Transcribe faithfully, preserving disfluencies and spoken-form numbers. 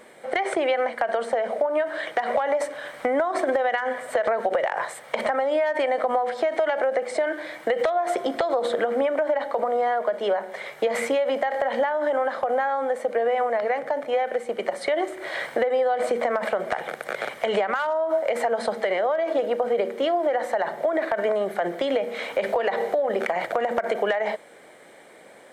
trece y viernes catorce de junio, las cuales no deberán ser recuperadas. Esta medida tiene como objeto la protección de todas y todos los miembros de la comunidad educativa y así evitar traslados en una jornada donde se prevé una gran cantidad de precipitaciones debido al sistema frontal. El llamado es a los sostenedores y equipos directivos de las salas cunas, jardines infantiles, escuelas públicas, escuelas particulares